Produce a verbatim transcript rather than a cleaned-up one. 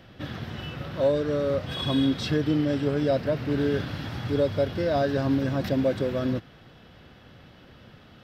और हम छः दिन में जो है यात्रा पूरे पूरा करके आज हम यहाँ चंबा चौगान में